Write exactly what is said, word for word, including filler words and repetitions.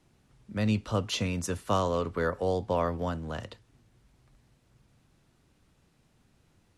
Many pub chains have followed where All Bar One led.